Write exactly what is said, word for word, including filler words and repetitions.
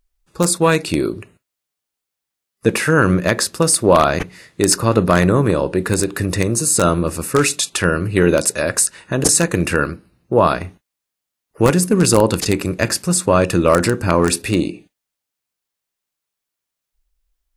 plus y cubed. The term x plus y is called a binomial because it contains a sum of a first term, here that's x, and a second term, y. What is the result of taking x plus y to larger powers p?